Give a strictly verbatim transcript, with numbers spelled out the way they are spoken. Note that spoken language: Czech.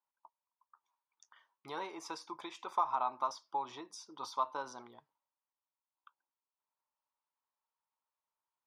Měli i cestu Krištofa Haranta z Polžic do Svaté země.